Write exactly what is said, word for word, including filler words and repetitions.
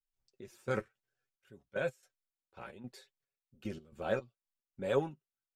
Uthr, rhywbeth, paent, gilfail, mewn,